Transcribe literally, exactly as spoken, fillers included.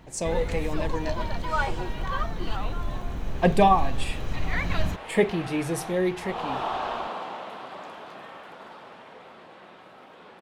So, okay, you'll never know. A dodge. Tricky, Jesus, very tricky.